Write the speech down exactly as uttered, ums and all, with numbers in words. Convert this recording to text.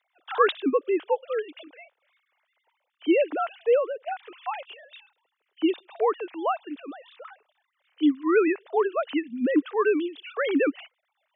First Timothy four thirteen. He has not failed us after five years. He has poured his life into my son. He really has poured his life. He has mentored him. He's trained him.